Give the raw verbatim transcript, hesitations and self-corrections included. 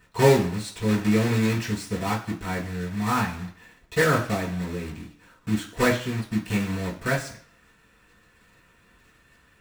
Coldness toward the only interest that occupied her mind terrified Milady, whose questions became more pressing.